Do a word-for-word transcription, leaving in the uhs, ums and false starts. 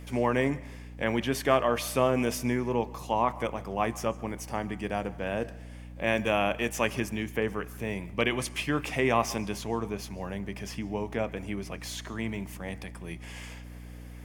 this morning, and we just got our son this new little clock that like lights up when it's time to get out of bed. And uh, it's like his new favorite thing. But it was pure chaos and disorder this morning because he woke up and he was like screaming frantically.